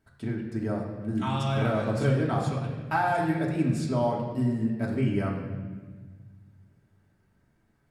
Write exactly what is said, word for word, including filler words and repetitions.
krutiga vitröda ah, tröjorna ja, är ju ett inslag i ett V M